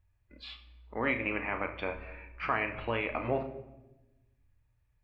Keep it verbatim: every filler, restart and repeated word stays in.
Or you can even have it uh, try and play a multi